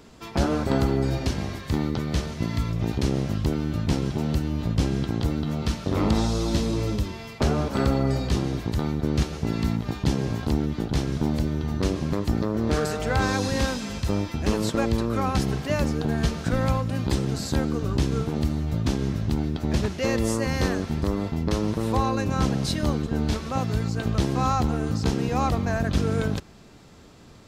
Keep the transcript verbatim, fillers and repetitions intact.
Swept across the desert and curled into the circle of blue, and the dead sand falling on the children, the mothers and the fathers, and the automatic earth.